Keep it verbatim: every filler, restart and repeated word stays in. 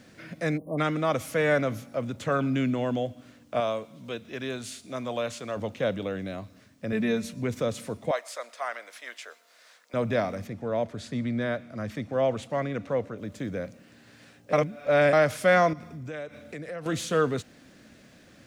And, and I'm not a fan of, of the term new normal, uh, but it is nonetheless in our vocabulary now. And it is with us for quite some time in the future. No doubt. I think we're all perceiving that, and I think we're all responding appropriately to that. Uh, I have found that in every service,